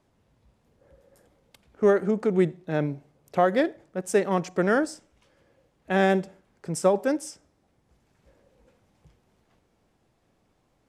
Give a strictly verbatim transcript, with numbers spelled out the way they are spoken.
Who, are, who could we um, target? Let's say entrepreneurs and consultants.